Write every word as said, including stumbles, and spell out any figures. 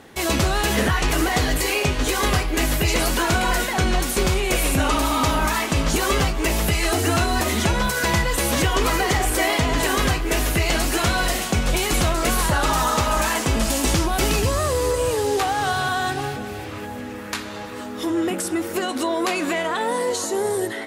Makes me feel the way that I should.